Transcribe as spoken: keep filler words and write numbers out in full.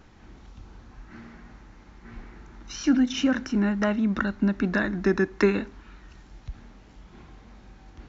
всюду черти надави брат на педаль ддт